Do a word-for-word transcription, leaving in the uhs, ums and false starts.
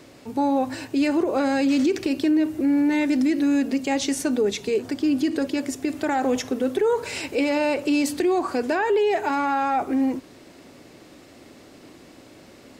Бо є, є дітки, які не, не відвідують дитячі садочки. Таких діток, як із півтора рочку до трьох, і з трьох далі. А